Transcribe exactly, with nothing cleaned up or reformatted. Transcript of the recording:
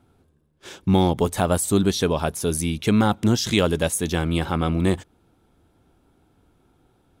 ما با توسل به شباهت سازی که مبناش خیال دست جمعی هممونه